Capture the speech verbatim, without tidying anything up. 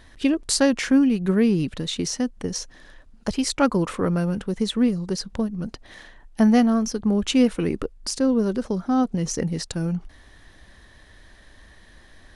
She looked so truly grieved as she said this that he struggled for a moment with his real disappointment, and then answered more cheerfully, but still with a little hardness in his tone,